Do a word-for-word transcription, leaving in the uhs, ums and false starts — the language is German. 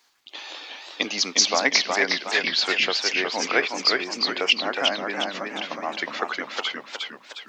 In diesem Zweig werden Betriebswirtschaftslehre und Rechnungswesen unter starker Einbindung von Informatik verknüpft.